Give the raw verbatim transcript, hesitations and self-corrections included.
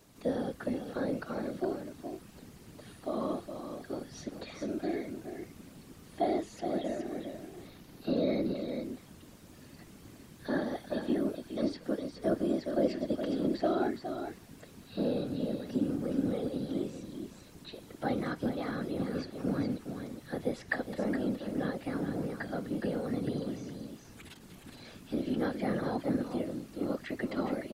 the Grapevine Carnival, the fall of September Fest, whatever. And uh, if you, if you just put it, there'll be this place where the games are, and you can win one of these by knocking down at least one, one of this cup throwing game. If you knock down one cup, you get one of these. And if you knock down all of them, you electric guitar.